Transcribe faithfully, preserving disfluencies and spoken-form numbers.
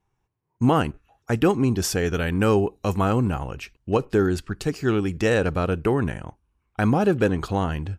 Mine. I don't mean to say that I know, of my own knowledge, what there is particularly dead about a doornail. I might have been inclined,